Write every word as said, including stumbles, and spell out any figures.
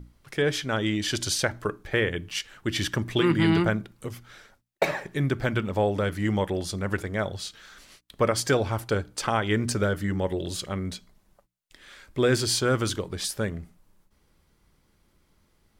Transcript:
that is, it's just a separate page which is completely mm-hmm. independent of independent of all their view models and everything else. But I still have to tie into their view models, and Blazor Server's got this thing